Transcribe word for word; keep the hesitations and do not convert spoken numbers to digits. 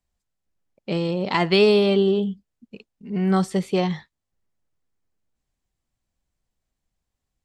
eh, Adele, eh, no sé si... a-